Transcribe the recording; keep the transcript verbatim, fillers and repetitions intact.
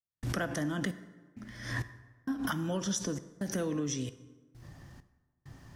prop de Nottingham, amb molts estudis de teologia.